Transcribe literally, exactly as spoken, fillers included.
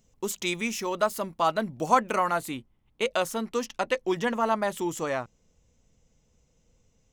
ਉਸ TV. Show ਦਾ ਸੰਪਾਦਨ ਬਹੁਤ ਡਰਾਉਣਾ ਸੀ। ਇਹ ਅਸੰਤੁਸ਼ਟ ਅਤੇ ਉਲਝਣ ਵਾਲਾ ਮਹਿਸੂਸ ਹੋਇਆ।